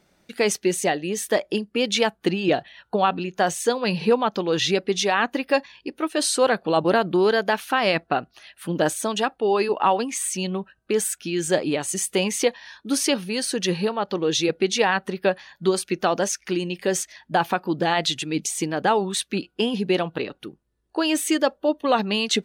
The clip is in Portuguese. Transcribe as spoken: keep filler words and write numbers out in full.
especialista em pediatria, com habilitação em reumatologia pediátrica e professora colaboradora da FAEPA, Fundação de Apoio ao Ensino, Pesquisa e Assistência do Serviço de Reumatologia Pediátrica do Hospital das Clínicas da Faculdade de Medicina da U S P, em Ribeirão Preto. Conhecida popularmente